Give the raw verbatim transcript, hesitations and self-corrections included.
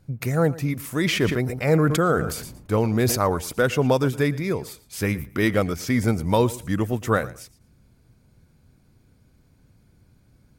Guaranteed free shipping and returns. Don't miss our special Mother's Day deals. Save big on the season's most beautiful trends.